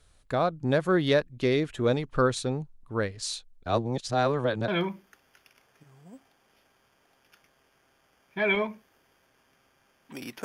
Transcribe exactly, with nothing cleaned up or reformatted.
God never yet gave to any person grace. Hello. Hello. Me